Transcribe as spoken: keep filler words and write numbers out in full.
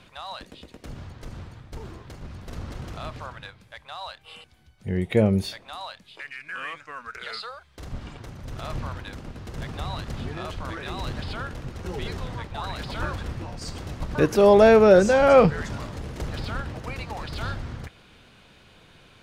Acknowledged. Affirmative. Acknowledged. Here he comes. Acknowledged. Engineering. Affirmative. Yes, sir. Affirmative. Acknowledged. Affirmative. Acknowledged. Yes, sir. Vehicle acknowledged, sir. It's all over. No.